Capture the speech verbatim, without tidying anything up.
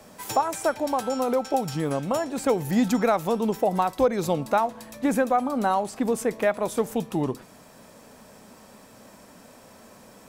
Faça como a dona Leopoldina, mande o seu vídeo gravando no formato horizontal, dizendo a Manaus que você quer para o seu futuro.